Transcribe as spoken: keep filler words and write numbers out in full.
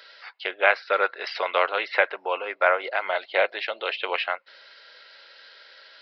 که قصد دارد استانداردهای سطح بالایی برای عملکردشان داشته باشند.